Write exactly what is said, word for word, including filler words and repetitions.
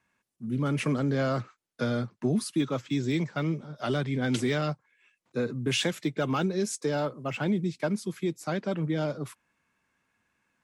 wie man schon an der äh, Berufsbiografie sehen kann, Aladin ein sehr äh, beschäftigter Mann ist, der wahrscheinlich nicht ganz so viel Zeit hat und wie er